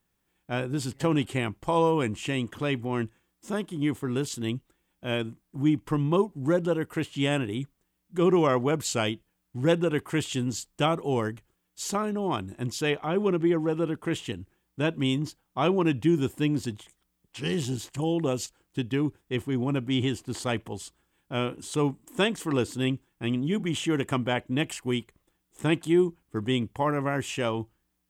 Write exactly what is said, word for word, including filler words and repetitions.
Uh, this is Tony Campolo and Shane Claiborne thanking you for listening. Uh, we promote Red Letter Christianity. Go to our website, red letter christians dot org. Sign on and say, I want to be a Red Letter Christian. That means I want to do the things that Jesus told us to do if we want to be his disciples. Uh, so thanks for listening, and you be sure to come back next week. Thank you for being part of our show.